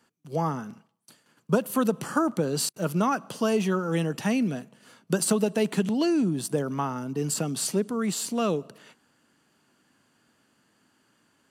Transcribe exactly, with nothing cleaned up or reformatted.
wine, but for the purpose of not pleasure or entertainment, but so that they could lose their mind in some slippery slope